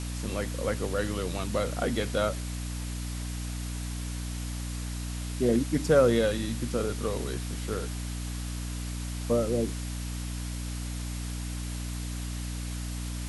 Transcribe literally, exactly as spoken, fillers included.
than like like a regular one, but I get that. Yeah, you could tell. Yeah, you could tell they're throwaways for sure. But like.